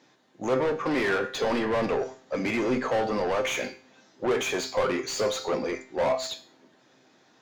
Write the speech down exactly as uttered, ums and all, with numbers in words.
Liberal Premier Tony Rundle immediately called an election, which his party subsequently lost.